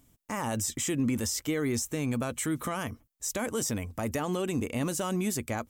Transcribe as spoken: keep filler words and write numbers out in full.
Ads shouldn't be the scariest thing about true crime. Start listening by downloading the Amazon Music app